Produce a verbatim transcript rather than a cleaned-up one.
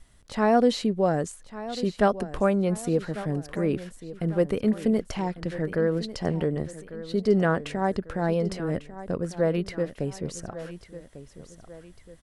Child as she was, she felt the poignancy of her friend's grief, and with the infinite tact of her girlish tenderness, she did not try to pry into it, but was ready to efface herself.